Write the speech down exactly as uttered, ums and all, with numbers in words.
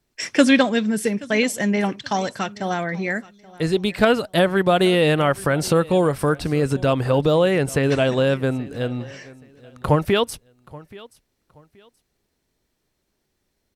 Because we don't live in the same place and they don't call it cocktail hour here. Is it because everybody in our friend circle refer to me as a dumb hillbilly and say that I live in, in cornfields? Cornfields? Cornfields?